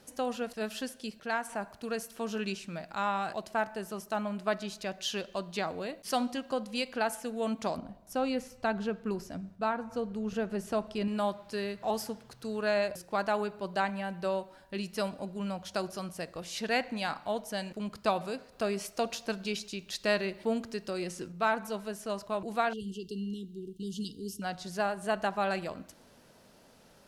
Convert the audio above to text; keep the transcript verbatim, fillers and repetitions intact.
To, że we wszystkich klasach, które stworzyliśmy, a otwarte zostaną dwadzieścia trzy oddziały, są tylko dwie klasy łączone, co jest także plusem. Bardzo duże, wysokie noty osób, które składały podania do liceum ogólnokształcącego. Średnia ocen punktowych to jest sto czterdzieści cztery punkty, to jest bardzo wysoko. Uważam, że ten nabór można uznać za zadowalający.